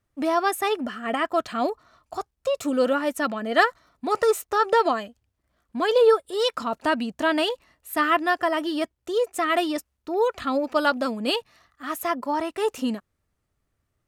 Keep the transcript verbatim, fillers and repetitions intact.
व्यावसायिक भाडाको ठाउँ कति ठुलो रहेछ भनेर म त स्तब्ध भएँ। मैले यो एक हप्ताभित्र नै सार्नका लागि यति चाँडै यस्तो ठाउँ उपलब्ध हुने आशा गरेकै थिइनँ!